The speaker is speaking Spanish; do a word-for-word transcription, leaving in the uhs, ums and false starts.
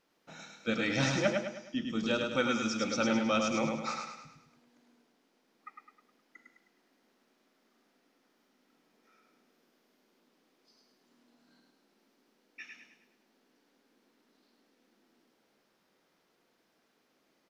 te regaña y pues ya puedes descansar en paz, ¿no?